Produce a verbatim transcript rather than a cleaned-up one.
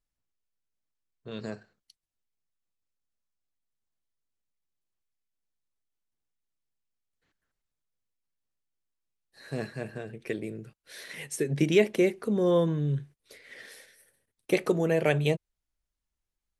Ajá. Qué lindo. Se- ¿Dirías que es como, mm, que es como una herramienta?